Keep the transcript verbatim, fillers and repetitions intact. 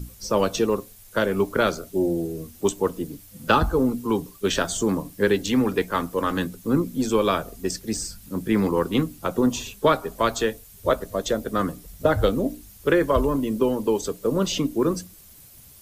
sau a celor care lucrează cu, cu sportivii. Dacă un club își asumă regimul de cantonament în izolare, descris în primul ordin, atunci poate face, poate face antrenament. Dacă nu, reevaluăm din două în două săptămâni și în curând